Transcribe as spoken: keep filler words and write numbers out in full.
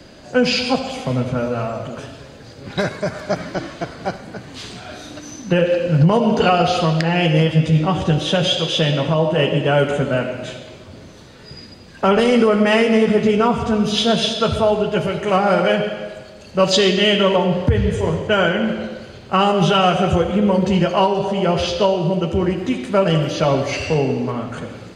Een schat van een verrader. De mantra's van mei negentien achtenzestig zijn nog altijd niet uitgewerkt. Alleen door mei negentien achtenzestig valt het te verklaren dat ze in Nederland Pim Fortuyn aanzagen voor iemand die de Algia-stal van de politiek wel eens zou schoonmaken.